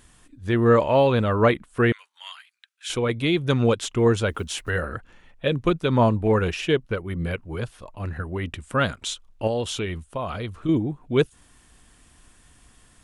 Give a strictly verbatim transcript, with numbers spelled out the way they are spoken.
They were all in a right frame of mind, so I gave them what stores I could spare and put them on board a ship that we met with on her way to France, all save five who, with